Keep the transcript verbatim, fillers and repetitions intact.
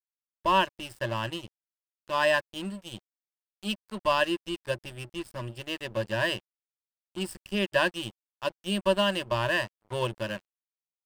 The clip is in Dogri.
भारती सैलानी कायाकिंग गी इक बारी दी गतिविधि समझने दे बजाए इस खेढा गी अग्गें बधाने बारै गौर करन।